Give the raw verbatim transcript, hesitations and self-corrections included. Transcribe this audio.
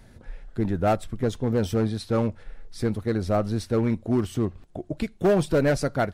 candidatos, porque as convenções estão sendo realizadas, estão em curso. O que consta nessa cartilha?